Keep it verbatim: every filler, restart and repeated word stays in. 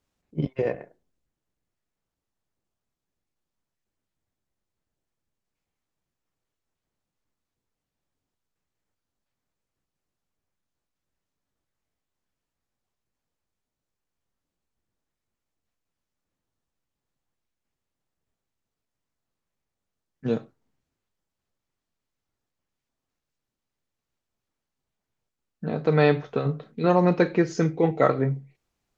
E é, é, é, também é importante. E normalmente aqueço sempre com carving.